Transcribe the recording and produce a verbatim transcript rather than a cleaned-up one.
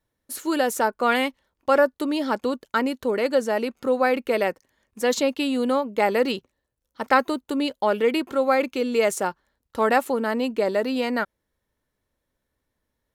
useful आसा कळ्ळें परत तुमी हातूंत आनी थोडे गजाली प्रोवायड केल्यात जशें की यू नो गॅलरी तातूंत तुमी ऑलरेडी प्रोवायड केल्ली आसा थोड्या फोनांनी गॅलरी येना